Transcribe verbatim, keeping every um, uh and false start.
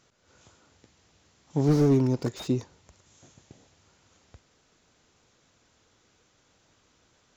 вызови мне такси